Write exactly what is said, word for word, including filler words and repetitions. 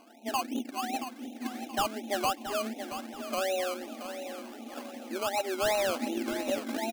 You know how to roll.